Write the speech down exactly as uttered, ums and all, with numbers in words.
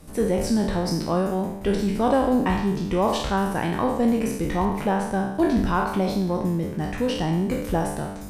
Für sechshunderttausend Euro. Durch die Förderung erhielt die Dorfstraße ein aufwendiges Betonpflaster und die Parkflächen wurden mit Natursteinen gepflastert.